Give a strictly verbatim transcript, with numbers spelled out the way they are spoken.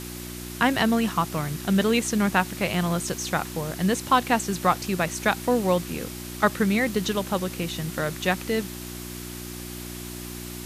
I'm Emily Hawthorne, a Middle East and North Africa analyst at Stratfor, and this podcast is brought to you by Stratfor Worldview, our premier digital publication for objective,